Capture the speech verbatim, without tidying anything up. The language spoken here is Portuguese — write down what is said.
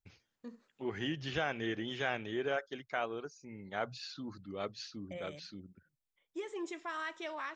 O Rio de Janeiro, em janeiro, é aquele calor assim, absurdo, absurdo, É. absurdo. E assim, te falar que eu acho